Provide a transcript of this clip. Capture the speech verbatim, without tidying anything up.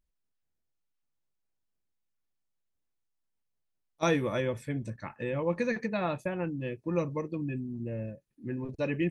ايوه ايوه فهمتك. هو كده كده فعلا كولر برضو من ال- من المدربين